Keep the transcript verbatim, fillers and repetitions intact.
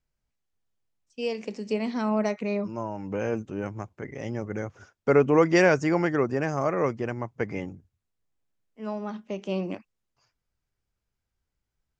Sí, el que tú tienes ahora, creo. No, hombre, el tuyo es más pequeño, creo. Pero tú lo quieres así como el que lo tienes ahora o lo quieres más pequeño. No, más pequeño.